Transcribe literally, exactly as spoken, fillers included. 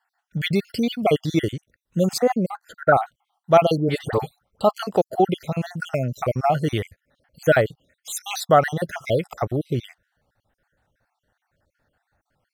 बिदिन्थि बायदियै मोनसे नेटवर्कआ बादायगिरिखौ थाथायखौ दैखांनो गोनां खालामना होयो, जाय स्विच बानायनो थाखाय खाबु होयो।